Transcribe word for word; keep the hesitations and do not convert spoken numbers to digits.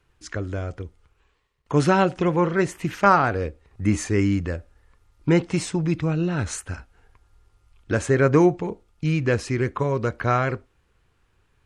scaldato. Cos'altro vorresti fare? Disse Ida. Metti subito all'asta. La sera dopo Ida si recò da Carp